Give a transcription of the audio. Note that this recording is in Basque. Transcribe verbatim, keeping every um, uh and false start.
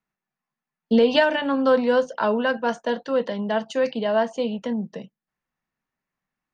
Lehia horren ondorioz ahulak baztertu eta indartsuek irabazi egiten dute.